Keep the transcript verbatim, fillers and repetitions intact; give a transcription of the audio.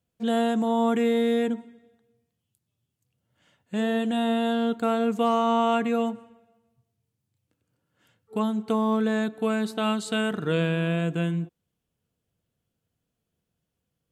de morir en el Calvario. Cuánto le cuesta ser redentor.